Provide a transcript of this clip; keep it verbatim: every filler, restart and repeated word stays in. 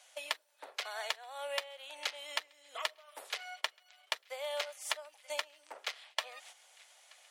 you, I already knew there was something in